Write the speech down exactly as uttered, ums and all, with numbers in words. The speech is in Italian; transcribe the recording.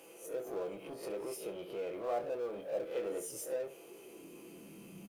fuori tutte le questioni che riguardano il perché dell'esistenza